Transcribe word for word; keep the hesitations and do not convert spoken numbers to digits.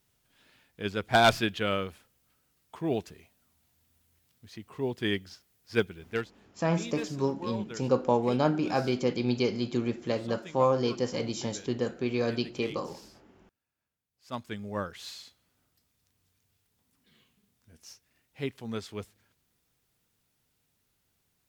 is a passage of cruelty. We see cruelty exhibited. There's Science textbooks in Singapore will not be updated immediately to reflect the four latest additions to the periodic table. Something worse. It's hatefulness with